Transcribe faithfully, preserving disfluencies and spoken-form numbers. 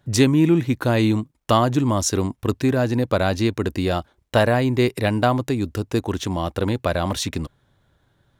ജമീലുൽ ഹിക്കായയും താജുൽ മാസിറും പൃഥ്വിരാജിനെ പരാജയപ്പെടുത്തിയ തരായിന്റെ രണ്ടാമത്തെ യുദ്ധത്തെക്കുറിച്ച് മാത്രമേ പരാമർശിക്കുന്നു.